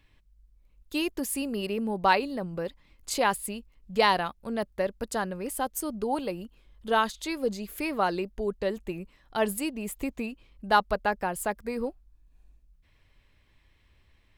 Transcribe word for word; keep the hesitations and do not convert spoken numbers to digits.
ਕੀ ਤੁਸੀਂ ਮੇਰੇ mobile number ਛਿਆਸੀ, ਗਿਆਰਾਂ, ਉਣੱਤਰ, ਪਚਾਨਵੇਂ, ਸੱਤ ਸੌ ਦੋ ਲਈ ਰਾਸ਼ਟਰੀ ਵਜੀਫੇ ਵਾਲੇ ਪੋਰਟਲ 'ਤੇ ਅਰਜ਼ੀ ਦੀ ਸਥਿਤੀ ਦਾ ਪਤਾ ਕਰ ਸਕਦੇ ਹੋ?